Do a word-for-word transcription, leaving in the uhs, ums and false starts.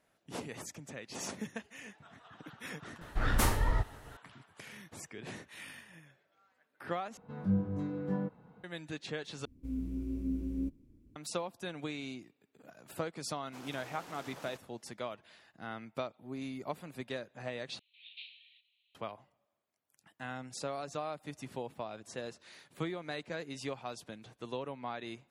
Yeah, it's contagious. It's good. Christ into churches. Um, so often we focus on, you know, how can I be faithful to God? Um, but we often forget, hey, actually, well. Um, so Isaiah fifty-four five, it says, "For your Maker is your husband, the Lord Almighty